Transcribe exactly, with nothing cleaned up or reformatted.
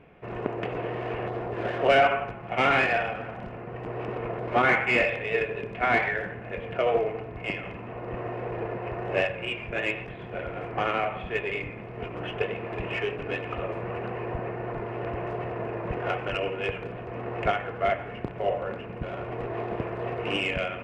Well, I, uh, my guess is that Tiger has told him that he thinks uh, Miles City was a mistake, that it shouldn't have been closed. I've been over this with Tiger Bikers before, and uh, he, uh,